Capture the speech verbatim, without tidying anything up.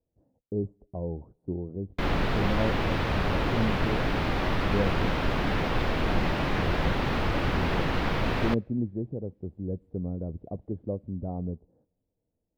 Ist auch so richtig. Genau. Ich bin mir ziemlich sicher, dass das letzte Mal, da habe ich abgeschlossen damit,